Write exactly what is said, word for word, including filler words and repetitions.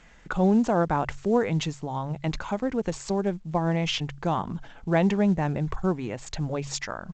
Cones are about four inches long and covered with a sort of varnish and gum, rendering them impervious to moisture.